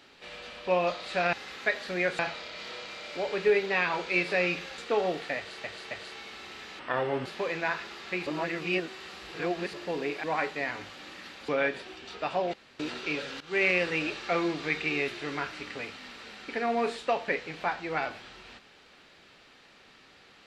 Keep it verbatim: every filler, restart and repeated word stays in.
But uh, effectively, uh, what we're doing now is a stall test. test, test. I want to put in that piece of my reveal, all this pulley right down. Word, the whole is really overgeared dramatically. You can almost stop it, in fact you have.